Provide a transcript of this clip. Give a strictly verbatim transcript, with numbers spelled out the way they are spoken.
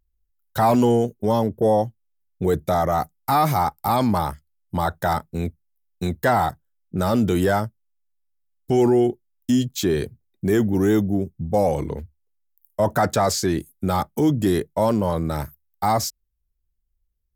Kanu Nwankwo nwetara aha ama maka nke a na ndụ ya pụrụ iche n'egwuregwu bọọlụ, ọkachasị n'oge ọ nọ na Arsenal.